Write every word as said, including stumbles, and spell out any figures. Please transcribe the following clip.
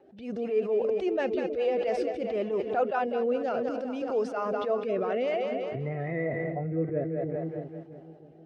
ပြည်သူတွေကိုအတိမတ်ပြုပေးရတဲ့ဆုဖြစ်တယ်လို့ဒေါက်တာနေဝင်းကသူသမီးကိုစာပြောခဲ့ပါတယ်။